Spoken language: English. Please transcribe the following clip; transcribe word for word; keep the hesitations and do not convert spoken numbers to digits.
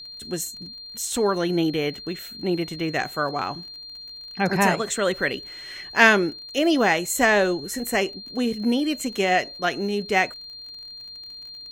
was sorely needed. We've needed to do that for a while. Okay. And so it looks really pretty. Um, anyway, so since I, we needed to get like new deck